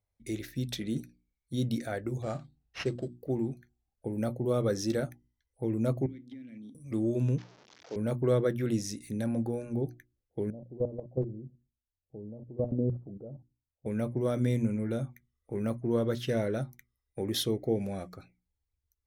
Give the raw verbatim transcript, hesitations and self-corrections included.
el-Fitiri, Eid Adhuha, Ssekukkulu, olunaku lw'abazira, olunaku lwa Jjanani luwumu, olunaku lw'abajulizi e Namugongo, olunaku lw'abakozi, olunaku lw'ameefuga, olunaku lw'ameenunula, olunaku lw'abakyala olusooka omwaka.